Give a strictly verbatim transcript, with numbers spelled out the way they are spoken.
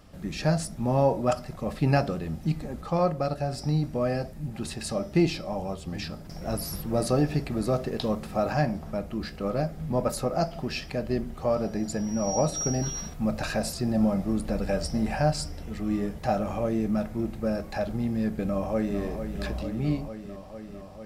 پیش است. ما وقت کافی نداریم. این کار بر غزنی باید دو سه سال پیش آغاز میشد. از وظایفی که وزارت اطلاعات فرهنگ بر دوش داره ما به سرعت کوشش کردیم کار در این زمینه آغاز کنیم. متخصصین ما امروز در غزنی هست روی طرح‌های مربوط به ترمیم بناهای قدیمی.